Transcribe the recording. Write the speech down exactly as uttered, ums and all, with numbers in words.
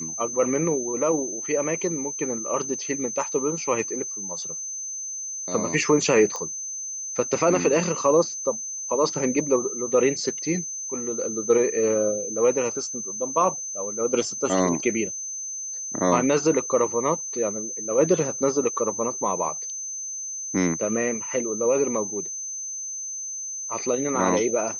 اكبر منه، ولو وفي اماكن ممكن الارض تشيل من تحته بنش وهيتقلب في المصرف، فما اه فيش ونش هيدخل. فاتفقنا في مم. الاخر خلاص، طب خلاص هنجيب لو- لودارين ستين، كل اللودار- آه، اللوادر هتسند قدام بعض، او اللوادر ال ستة وستين اه الكبيره، اه وهننزل الكرفانات، يعني اللوادر هتنزل الكرفانات مع بعض. مم. تمام، حلو، اللوادر موجوده. هطلع لنا على اه ايه بقى؟